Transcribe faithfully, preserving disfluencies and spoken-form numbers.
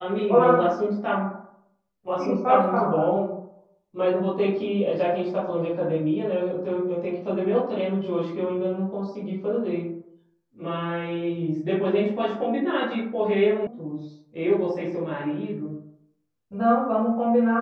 Amigo, o Olá, assunto tá, o sim, assunto tá pode muito falar. bom, mas eu vou ter que, já que a gente está falando de academia, né? Eu tenho, eu tenho que fazer meu treino de hoje, que eu ainda não consegui fazer. Mas depois a gente pode combinar de correr juntos. Eu, você e seu marido. Não, vamos combinar